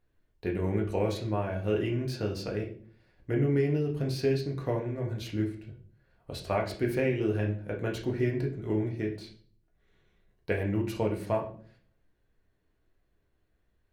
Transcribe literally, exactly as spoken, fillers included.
Den unge drosselmejer havde ingen taget sig af, men nu mindede prinsessen kongen om hans løfte, og straks befalede han, at man skulle hente den unge helt. Da han nu trådte frem,